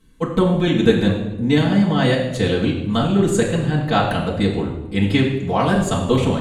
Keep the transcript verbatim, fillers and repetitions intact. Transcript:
Automobile വിദഗ്ധൻ ന്യായമായ ചെലവിൽ നല്ലൊരു സെക്കൻഡ് ഹാൻഡ് കാർ കണ്ടെത്തിയപ്പോൾ എനിക്ക് വളരെ സന്തോഷമായി.